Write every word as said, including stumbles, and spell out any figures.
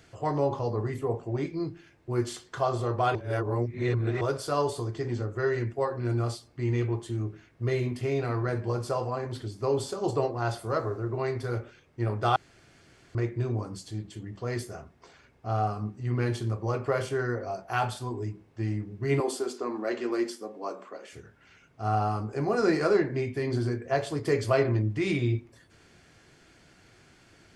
a hormone called erythropoietin, which causes our body to have our own blood cells. So the kidneys are very important in us being able to maintain our red blood cell volumes, because those cells don't last forever. They're going to, you know, die, make new ones to, to replace them. Um, you mentioned the blood pressure. Uh, absolutely. The renal system regulates the blood pressure. Um, and one of the other neat things is it actually takes vitamin D